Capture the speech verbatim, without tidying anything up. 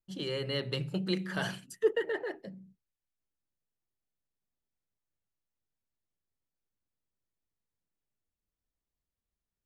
que é, né? Bem complicado.